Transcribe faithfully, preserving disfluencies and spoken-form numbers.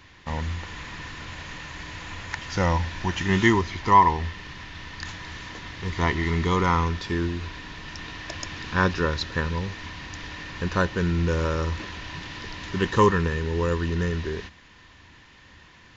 So what you're going to do with your throttle is that you're going to go down to address panel and type in the, the decoder name or whatever you named it.